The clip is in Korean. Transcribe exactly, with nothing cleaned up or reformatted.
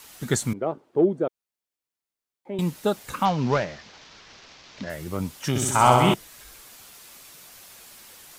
듣겠습니다. 도우자 Paint the Town Red. 네, 이번 주 사 위